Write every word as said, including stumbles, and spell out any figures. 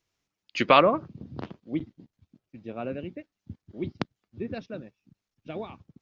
Tu parleras? Oui. Tu diras la vérité? Oui. Détache la mèche. Jawar!